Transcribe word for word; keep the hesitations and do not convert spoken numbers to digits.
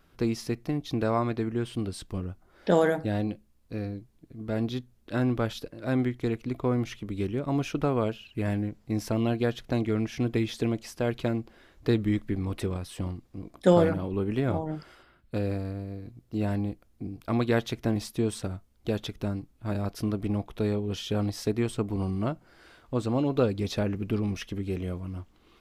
da hissettiğin için devam edebiliyorsun da spora. Doğru. Yani e, bence en başta en büyük gereklilik oymuş gibi geliyor. Ama şu da var. Yani insanlar gerçekten görünüşünü değiştirmek isterken de büyük bir motivasyon Doğru. kaynağı olabiliyor. Doğru. Ee, yani ama gerçekten istiyorsa, gerçekten hayatında bir noktaya ulaşacağını hissediyorsa bununla, o zaman o da geçerli bir durummuş gibi geliyor bana.